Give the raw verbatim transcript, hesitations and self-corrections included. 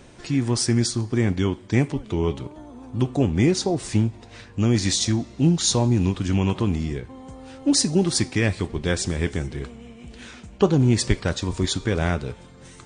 que você me surpreendeu o tempo todo. Do começo ao fim, não existiu um só minuto de monotonia. Um segundo sequer que eu pudesse me arrepender. Toda a minha expectativa foi superada.